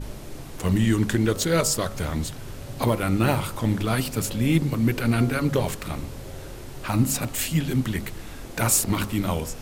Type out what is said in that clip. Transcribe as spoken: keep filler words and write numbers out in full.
Familie und Kinder zuerst, sagte Hans. Aber danach kommt gleich das Leben und Miteinander im Dorf dran. Hans hat viel im Blick. Das macht ihn aus.